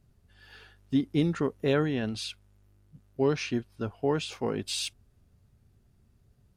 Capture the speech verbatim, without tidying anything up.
The Indo-Aryans worshipped the horse for its speed.